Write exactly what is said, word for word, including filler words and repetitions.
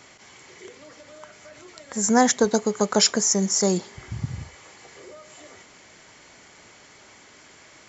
ты знаешь что такое какашка сенсей